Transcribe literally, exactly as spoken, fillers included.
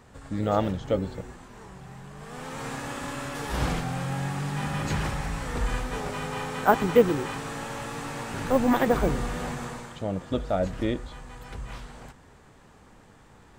You know I'm in the struggle, so. I can definitely. Oh, my God. You're on the flip side, bitch.